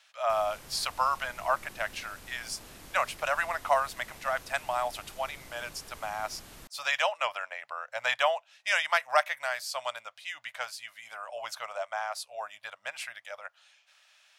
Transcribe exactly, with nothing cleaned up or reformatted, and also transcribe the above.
uh, suburban architecture is, you know, just put everyone in cars, make them drive ten miles or twenty minutes to mass, so they don't know their neighbor, and they don't, you know, you might recognize someone in the pew because you've either always go to that mass or you did a ministry together.